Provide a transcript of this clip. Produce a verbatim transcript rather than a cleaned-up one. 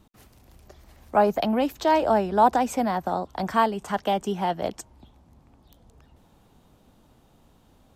Roedd enghreifftiau o aelodau seneddol yn cael eu targedu hefyd.